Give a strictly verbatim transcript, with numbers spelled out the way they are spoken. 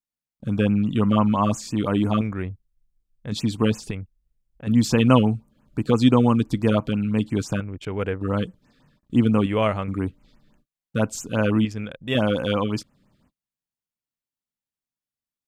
and then your mom asks you, are you hungry? And she's resting. And you say no, because you don't want it to get up and make you a sandwich or whatever, right? Even though you are hungry. That's a reason. Yeah, uh, obviously.